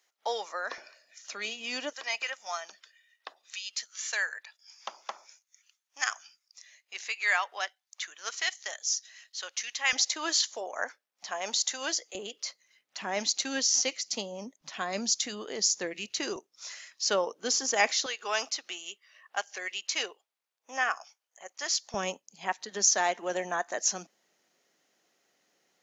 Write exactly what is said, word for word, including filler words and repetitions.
over three u to the negative one, v to the third. Now, you figure out what two to the fifth is. So two times two is four, times two is eight, times two is sixteen, times two is thirty-two. So this is actually going to be a thirty-two. Now, at this point, you have to decide whether or not that's something